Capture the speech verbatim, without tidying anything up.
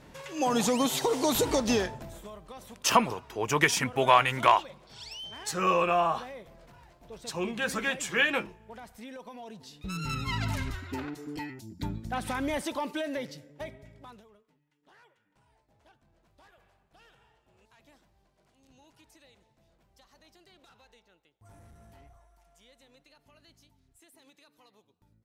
머릿속은 스वर्ଗ 스커디에. 참으로 도적의 심보가 아닌가. 전하, 정계석의 죄는